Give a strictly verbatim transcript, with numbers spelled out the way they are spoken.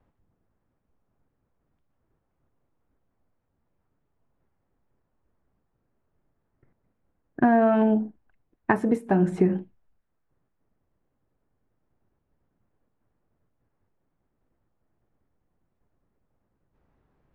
Ahn, a substância.